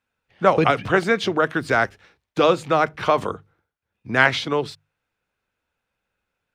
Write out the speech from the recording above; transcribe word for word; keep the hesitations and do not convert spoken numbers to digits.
No, but, uh, Presidential Records Act does not cover national